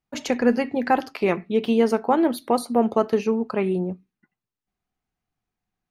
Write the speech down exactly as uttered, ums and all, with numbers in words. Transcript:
ще кредитні картки, які є законним способом платежу в Україні.